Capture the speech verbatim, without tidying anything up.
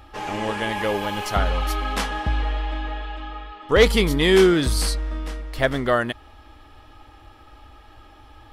and we're gonna go win the titles. Breaking news, Kevin Garnett